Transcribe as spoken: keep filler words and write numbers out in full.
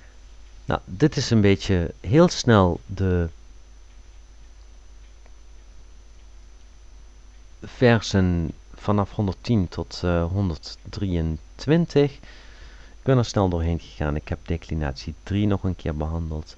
Nou, dit is een beetje heel snel de versen vanaf honderttien tot uh, honderddrieëntwintig. Ik ben er snel doorheen gegaan. Ik heb declinatie drie nog een keer behandeld.